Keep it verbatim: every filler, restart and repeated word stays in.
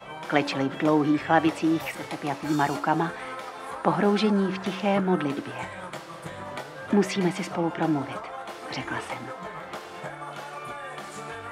Klečeli v dlouhých lavicích se sepjatýma rukama, pohroužení v tiché modlitbě. Musíme si spolu promluvit, řekla jsem.